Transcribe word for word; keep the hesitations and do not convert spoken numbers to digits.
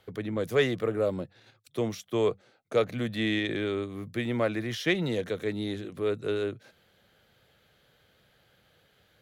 я понимаю, твоей программы в том, что как люди э, принимали решения, как они... Э,